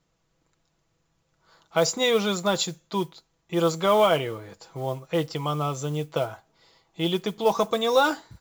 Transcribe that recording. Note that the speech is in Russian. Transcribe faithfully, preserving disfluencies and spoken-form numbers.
А с ней уже, значит, тут и разговаривает. Вон этим она занята. Или ты плохо поняла?